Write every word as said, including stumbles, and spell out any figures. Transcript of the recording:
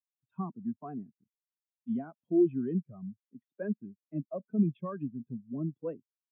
the top of your finances. The app pulls your income, expenses, and upcoming charges into one place,